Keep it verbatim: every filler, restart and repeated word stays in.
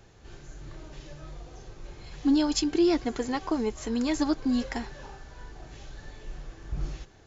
мне очень приятно познакомиться меня зовут ника